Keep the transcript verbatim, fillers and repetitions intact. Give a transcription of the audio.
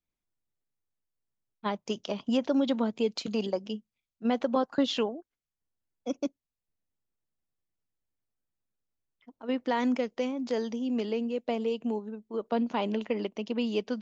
हाँ ठीक है, ये तो मुझे बहुत ही अच्छी डील लगी। मैं तो बहुत खुश हूँ। अभी प्लान करते हैं, जल्द ही मिलेंगे। पहले एक मूवी अपन फाइनल कर लेते हैं कि भाई ये तो